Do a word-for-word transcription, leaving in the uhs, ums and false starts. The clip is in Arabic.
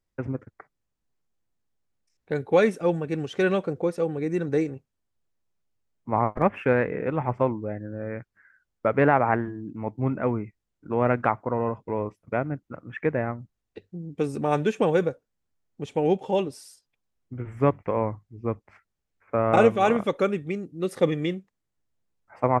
لازمتك. كان كويس اول ما جه، المشكله ان هو كان كويس اول ما جه، دي اللي مضايقني. ما اعرفش ايه اللي حصل له يعني. بقى بيلعب على المضمون قوي، اللي هو رجع الكرة ورا خلاص. طب يا عم لا، مش كده يا عم. بس ما عندوش موهبه، مش موهوب خالص. بالظبط اه بالظبط. ف عارف عارف يفكرني بمين؟ نسخه من مين؟ حسام